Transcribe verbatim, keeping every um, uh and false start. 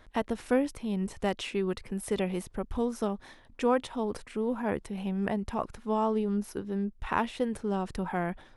At the first hint that she would consider his proposal, George Holt drew her to him and talked volumes of impassioned love to her,